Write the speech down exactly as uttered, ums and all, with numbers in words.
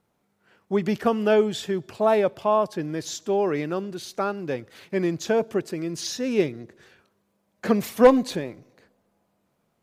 We become those who play a part in this story, in understanding, in interpreting, in seeing, confronting